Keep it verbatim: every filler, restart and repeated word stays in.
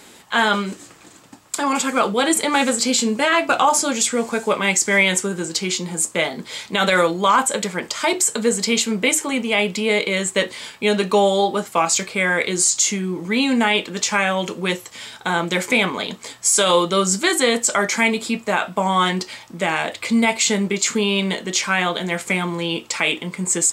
Um, I want to talk about what is in my visitation bag, but also just real quick what my experience with visitation has been. Now, there are lots of different types of visitation. Basically, the idea is that, you know, the goal with foster care is to reunite the child with um, their family. So those visits are trying to keep that bond, that connection between the child and their family tight and consistent.